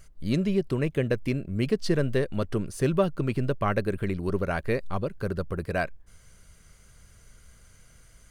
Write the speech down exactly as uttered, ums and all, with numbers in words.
இந்தியத் துணைக் கண்டத்தின் மிகச் சிறந்த மற்றும் செல்வாக்கு மிகுந்த பாடகர்களில் ஒருவராக அவர் கருதப்படுகிறார்.